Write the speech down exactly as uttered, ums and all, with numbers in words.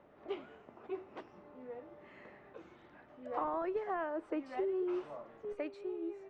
You ready? You ready? Oh yeah, say you cheese. Ready? Say cheese.